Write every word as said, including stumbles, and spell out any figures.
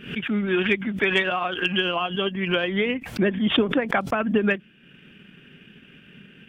Il faut récupérer l'argent du loyer, mais ils sont incapables de mettre